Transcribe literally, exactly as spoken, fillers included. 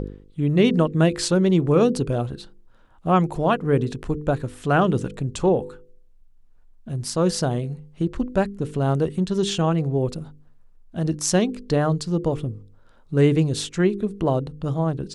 You need not make so many words about it. I am quite ready to put back a flounder that can talk." And so saying, he put back the flounder into the shining water, and it sank down to the bottom, leaving a streak of blood behind it.